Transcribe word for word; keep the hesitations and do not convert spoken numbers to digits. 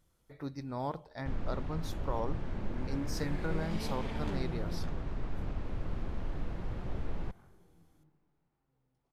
To the north and urban sprawl in central and southern areas.